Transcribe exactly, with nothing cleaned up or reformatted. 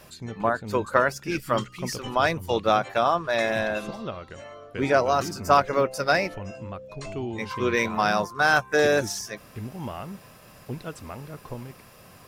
Mark Tokarski from peace of mindful dot com, and we got lots to talk about tonight, including Miles Mathis. Im Roman und als Manga-Comic